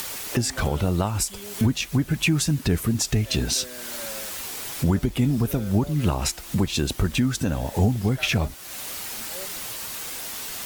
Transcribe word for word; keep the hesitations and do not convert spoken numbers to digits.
is called a last, which we produce in different stages. We begin with a wooden last, which is produced in our own workshop.